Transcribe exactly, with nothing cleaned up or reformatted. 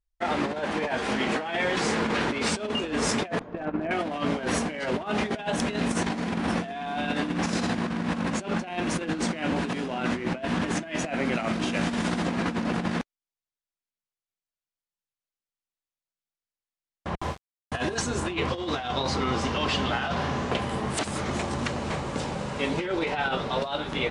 On the left we have three dryers. The soap is kept down there along with spare laundry baskets, and sometimes there's a scramble to do laundry, but it's nice having it on the ship. And this is the O Lab, also known as the Ocean Lab. In here we have a lot of the